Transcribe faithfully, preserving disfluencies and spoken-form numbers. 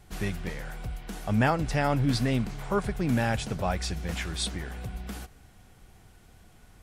Big Bear, a mountain town whose name perfectly matched the bike's adventurous spirit.